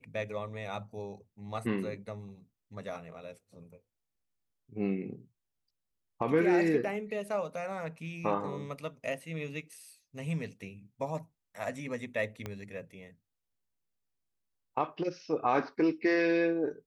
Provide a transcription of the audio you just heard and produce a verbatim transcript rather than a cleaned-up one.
Background में आपको मस्त हम्म एकदम मजा आने वाला है इसको सुनकर। हम्म हमें क्योंकि भी। आज के टाइम पे ऐसा होता है ना कि हाँ अ, हाँ। मतलब ऐसी म्यूजिक नहीं मिलती, बहुत अजीब अजीब टाइप की म्यूजिक रहती हैं। हाँ प्लस आजकल के